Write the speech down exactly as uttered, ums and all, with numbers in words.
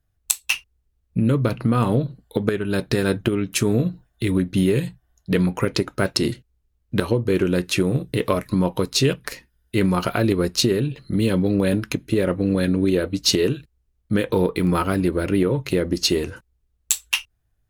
Nobert Mao obedo latelo adul cung i wi bye Democratic Party, dok obedo lacung i ot moko cik i mwaka alip acel mia abungwen ki pyera abungwen wiye abicel me o i mwaka alip aryo ki abicel.